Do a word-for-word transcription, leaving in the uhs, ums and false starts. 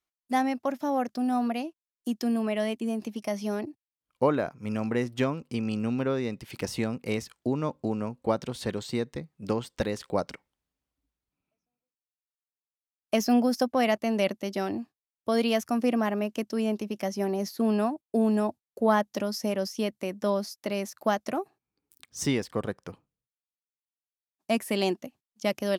Dame por favor tu nombre y tu número de identificación. Hola, mi nombre es John y mi número de identificación es uno uno cuatro cero siete dos tres cuatro. Es un gusto poder atenderte, John. ¿Podrías confirmarme que tu identificación es uno uno cuatro cero siete dos tres cuatro? Sí, es correcto. Excelente, ya quedó